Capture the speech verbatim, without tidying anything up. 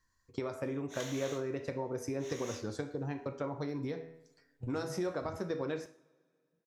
que va a salir un candidato de derecha como presidente por la situación que nos encontramos hoy en día, no han sido capaces de ponerse